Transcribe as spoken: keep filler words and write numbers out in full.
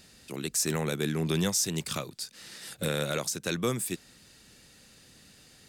sur l'excellent label londonien Scenic Route. Euh, alors cet album fait